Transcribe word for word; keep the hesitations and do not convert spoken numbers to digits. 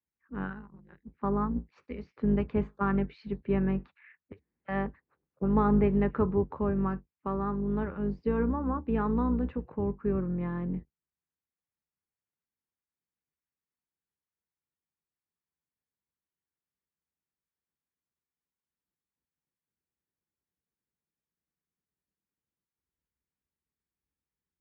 eee, falan işte üstünde kestane pişirip yemek, işte mandalina kabuğu koymak falan bunları özlüyorum ama bir yandan da çok korkuyorum yani.